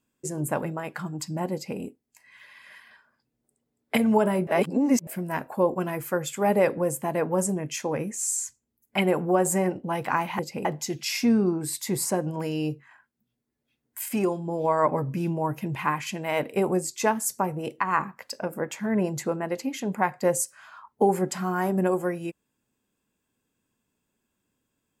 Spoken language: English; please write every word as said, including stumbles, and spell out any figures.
reasons that we might come to meditate. And what I, I knew from that quote when I first read it was that it wasn't a choice. And it wasn't like I had to choose to suddenly feel more or be more compassionate. It was just by the act of returning to a meditation practice over time and over years.